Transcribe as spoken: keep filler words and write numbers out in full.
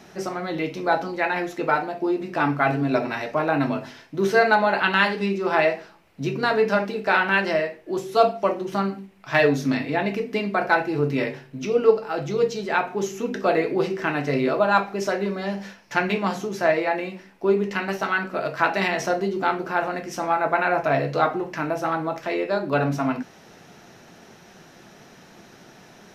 के समय में लेटरिन बाथरूम जाना है, उसके बाद में कोई भी काम काज में लगना है, पहला नंबर। दूसरा नंबर, अनाज भी जो है, जितना भी धरती का अनाज है वो सब प्रदूषण है उसमें, यानी कि तीन प्रकार की होती है। जो लोग जो चीज़ आपको सूट करे वही खाना चाहिए। अगर आपके शरीर में ठंडी महसूस है, यानी कोई भी ठंडा सामान खाते हैं, सर्दी जुकाम बुखार होने की संभावना बना रहता है, तो आप लोग ठंडा सामान मत खाइएगा, गर्म सामान